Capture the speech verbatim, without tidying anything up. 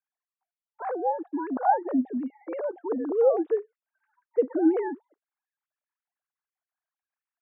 I want my garden to be filled with roses. It's a mess.